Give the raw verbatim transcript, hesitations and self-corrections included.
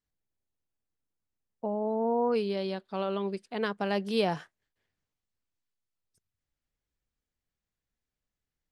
Oh iya ya, kalau long weekend apalagi ya?